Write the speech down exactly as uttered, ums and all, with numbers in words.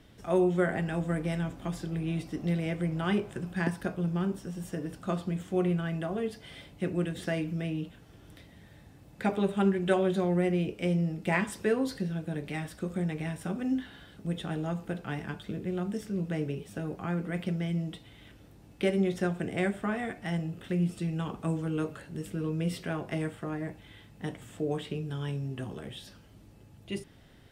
over and over again. I've possibly used it nearly every night for the past couple of months. As I said, it's cost me forty-nine dollars. It would have saved me a couple of hundred dollars already in gas bills, because I've got a gas cooker and a gas oven, which I love, but I absolutely love this little baby. So I would recommend getting yourself an air fryer, and please do not overlook this little Mistral air fryer at forty-nine dollars. Just